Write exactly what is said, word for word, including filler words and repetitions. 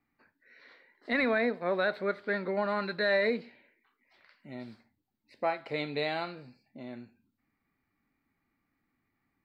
Anyway, well, that's what's been going on today. And Spike came down and